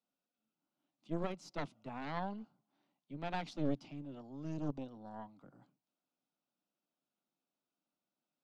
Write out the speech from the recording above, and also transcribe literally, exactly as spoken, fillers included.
If you write stuff down, you might actually retain it a little bit longer.